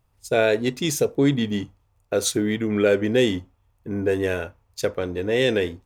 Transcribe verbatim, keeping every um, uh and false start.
sa ƴetti sappo e ɗiɗi a sowi ɗum laabi nayi danya capanɗe nayi e nayi.